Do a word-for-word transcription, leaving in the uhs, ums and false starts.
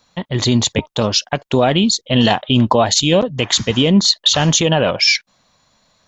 Els inspectors actuaris en la incoació d'expedients sancionadors.